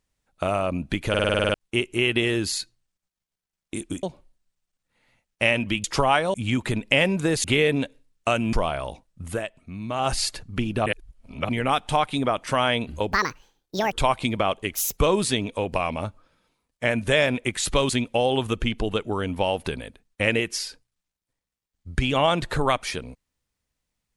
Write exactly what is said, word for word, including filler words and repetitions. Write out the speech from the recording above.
um, because it, it is. It, and be trial, you can end this again a trial that must be done. You're not talking about trying Obama. You're talking about exposing Obama and then exposing all of the people that were involved in it. And it's beyond corruption.